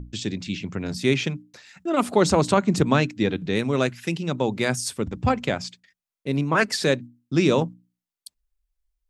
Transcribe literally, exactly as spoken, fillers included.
interested in teaching pronunciation. And then, of course, I was talking to Mike the other day, and we're like thinking about guests for the podcast. And Mike said, Leo,